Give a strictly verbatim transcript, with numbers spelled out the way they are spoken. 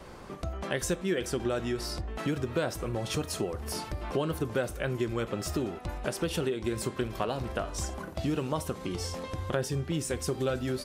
Except you, Exogladius, you're the best among short swords. One of the best endgame weapons too, especially against Supreme Calamitas. You're a masterpiece. Rest in peace, Exogladius.